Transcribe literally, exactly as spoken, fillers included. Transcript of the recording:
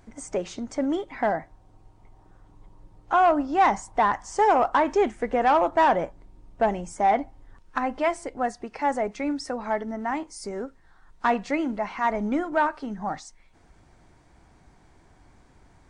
the station to meet her." "Oh, yes, that's so. I did forget all about it," Bunny said. "I guess it was because I dreamed so hard in the night, Sue. I dreamed I had a new rocking horse.